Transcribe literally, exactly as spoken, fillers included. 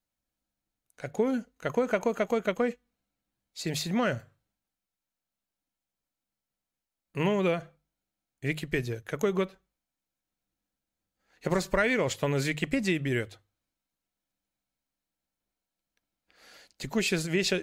Какую? Какой, какой, какой, какой? семьдесят седьмое? Ну да. Википедия. Какой год? Я просто проверил, что он из Википедии берет. Текущая вещь,